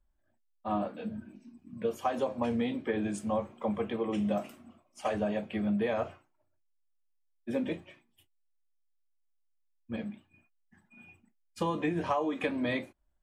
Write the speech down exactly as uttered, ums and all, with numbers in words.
uh, the size of my main page is not compatible with the size I have given there, isn't it? Maybe. So this is how we can make